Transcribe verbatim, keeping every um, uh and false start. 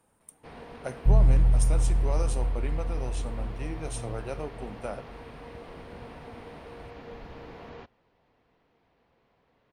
Actualment estan situades al perímetre del cementiri de Savallà del Comtat.